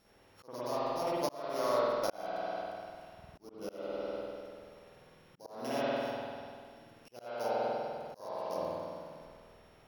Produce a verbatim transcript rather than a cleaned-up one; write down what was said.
from about twenty-five yards back with the Barnett Jackal crossbow.